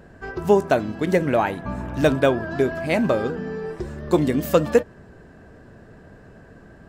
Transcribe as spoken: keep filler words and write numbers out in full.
vô tận của nhân loại lần đầu được hé mở, cùng những phân tích